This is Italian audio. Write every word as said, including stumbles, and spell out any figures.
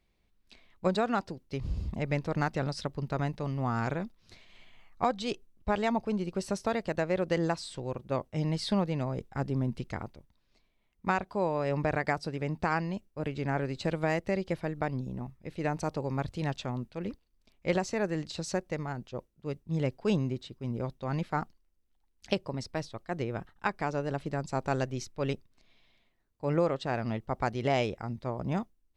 Buongiorno a tutti e bentornati al nostro appuntamento Noir. Oggi parliamo quindi di questa storia che è davvero dell'assurdo e nessuno di noi ha dimenticato. Marco è un bel ragazzo di venti anni, originario di Cerveteri, che fa il bagnino, è fidanzato con Martina Ciontoli e la sera del diciassette maggio duemilaquindici, quindi otto anni fa, è, come spesso accadeva, a casa della fidanzata alla Dispoli. Con loro c'erano il papà di lei, Antonio,